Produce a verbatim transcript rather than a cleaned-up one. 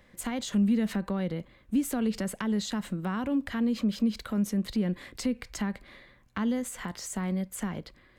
Zeit schon wieder vergeude. Wie soll ich das alles schaffen? Warum kann ich mich nicht konzentrieren? Tick, tack. Alles hat seine Zeit.